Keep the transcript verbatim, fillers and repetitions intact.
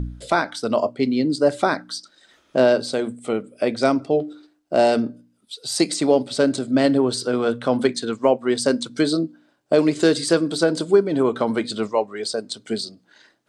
facts. They're not opinions, they're facts. Uh, so, for example, um, sixty-one percent of men who are, who are convicted of robbery are sent to prison. Only thirty-seven percent of women who are convicted of robbery are sent to prison.